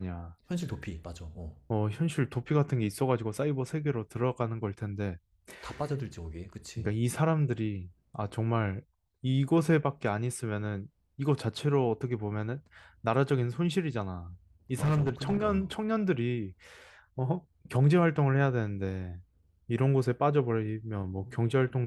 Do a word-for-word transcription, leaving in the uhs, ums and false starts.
야, 현실 도피, 맞아. 어. 어, 현실 도피 같은 게 있어가지고 사이버 세계로 들어가는 걸 텐데, 다 빠져들지, 거기. 그치? 그러니까 이 사람들이, 아, 정말 이곳에밖에 안 있으면은, 이것 자체로 어떻게 보면은, 나라적인 손실이잖아. 이 맞아. 사람들, 청년, 그니까. 청년들이, 어, 경제 활동을 해야 되는데, 이런 곳에 빠져버리면 뭐 경제 활동